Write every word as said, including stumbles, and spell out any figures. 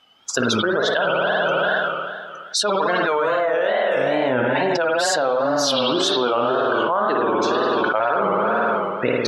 So it's pretty much done. So we're going to go ahead and paint up some spruce wood on the conduit.